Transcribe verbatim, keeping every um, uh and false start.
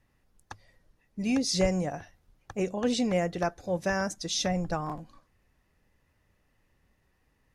Liu Zhenya est originaire de la province de Shandong.